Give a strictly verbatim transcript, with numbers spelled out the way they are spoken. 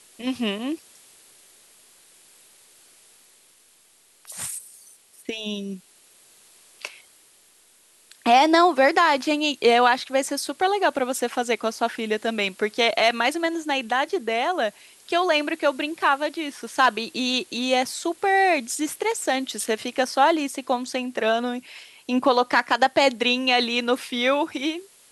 Uhum. Sim. É, não, verdade, hein? E eu acho que vai ser super legal pra você fazer com a sua filha também, porque é mais ou menos na idade dela que eu lembro que eu brincava disso, sabe? E, e é super desestressante, você fica só ali se concentrando em, em colocar cada pedrinha ali no fio e